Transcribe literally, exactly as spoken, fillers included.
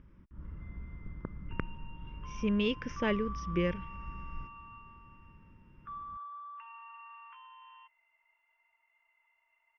семейка салют сбер